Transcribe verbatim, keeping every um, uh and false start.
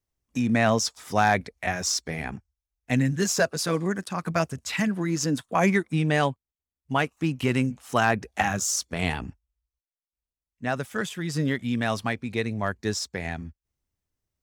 emails flagged as spam. And in this episode, we're going to talk about the ten reasons why your email might be getting flagged as spam. Now, the first reason your emails might be getting marked as spam